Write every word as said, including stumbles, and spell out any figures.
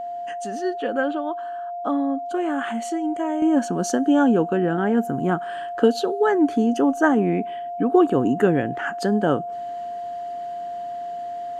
只是觉得说嗯、呃，对啊，还是应该要什么身边要有个人啊，要怎么样。可是问题就在于，如果有一个人他真的